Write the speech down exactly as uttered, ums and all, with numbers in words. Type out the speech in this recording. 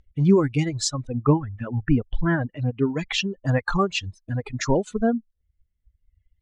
and you are getting something going that will be a plan and a direction and a conscience and a control for them,